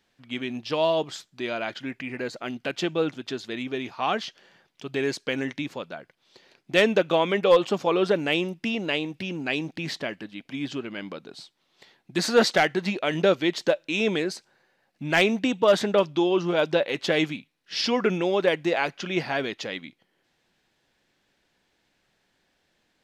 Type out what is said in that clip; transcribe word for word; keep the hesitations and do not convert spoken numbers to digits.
given jobs, they are actually treated as untouchables, which is very, very harsh. So there is penalty for that. Then the government also follows a ninety ninety ninety strategy. Please do remember this. This is a strategy under which the aim is ninety percent of those who have the H I V should know that they actually have H I V.